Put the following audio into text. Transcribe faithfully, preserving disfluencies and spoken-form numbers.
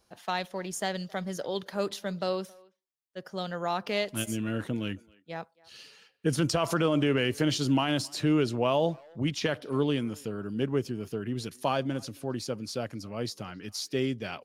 at five forty-seven from his old coach from both the Kelowna Rockets and the American League. Yep. It's been tough for Dylan Dubé. He finishes minus two as well. We checked early in the third or midway through the third. He was at five minutes and forty-seven seconds of ice time. It stayed that